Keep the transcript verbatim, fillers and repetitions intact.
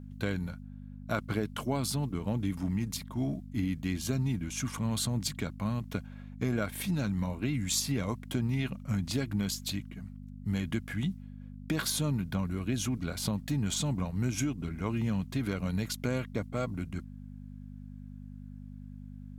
Ten, après trois ans de rendez-vous médicaux et des années de souffrances handicapantes, elle a finalement réussi à obtenir un diagnostic. Mais depuis, personne dans le réseau de la santé ne semble en mesure de l'orienter vers un expert capable de